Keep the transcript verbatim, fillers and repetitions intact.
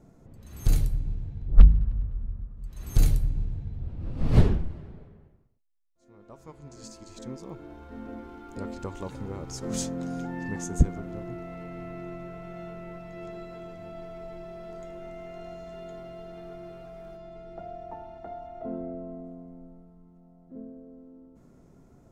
Laufen wir auch in die richtige Richtung so? Ja, okay, doch, laufen wir. Alles gut. Ich merke es jetzt selber, glaube ich.